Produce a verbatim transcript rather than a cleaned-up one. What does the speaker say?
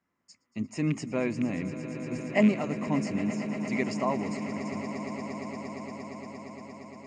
in Tim Tebow's name with any other continent to get a Star Wars film.